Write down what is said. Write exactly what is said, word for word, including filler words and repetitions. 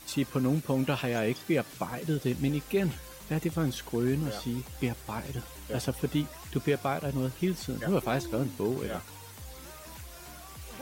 sige på nogle punkter har jeg ikke bearbejdet det, men igen, hvad er det for en skrøne at ja. sige bearbejdet? Ja. Altså fordi du bearbejder noget hele tiden. Ja. Nu har jeg faktisk skrevet en bog, eller?